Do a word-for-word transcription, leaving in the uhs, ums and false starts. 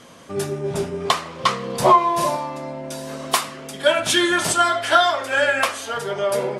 You gotta chew yourself cold and suck it on.